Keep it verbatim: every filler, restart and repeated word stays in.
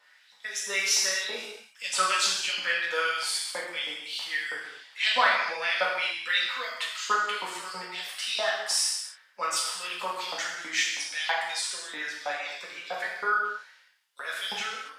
as they say. And so let's just jump into those quickly here. Headline: Lambda bring corrupt crypto from F T X. Once political contributions back. This story is by Anthony Effinger. Effinger.